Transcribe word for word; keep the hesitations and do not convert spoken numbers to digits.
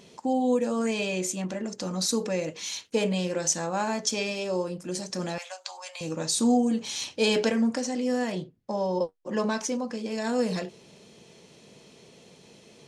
oscuro, de siempre los tonos súper que negro azabache o incluso hasta una vez lo tuve negro azul, eh, pero nunca he salido de ahí. O lo máximo que he llegado es al